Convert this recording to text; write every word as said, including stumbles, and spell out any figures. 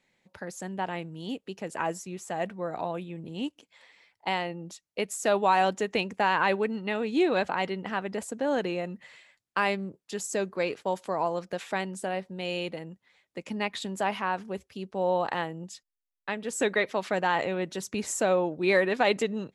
person that I meet, because as you said, we're all unique. And it's so wild to think that I wouldn't know you if I didn't have a disability. And I'm just so grateful for all of the friends that I've made and the connections I have with people. And I'm just so grateful for that. It would just be so weird if I didn't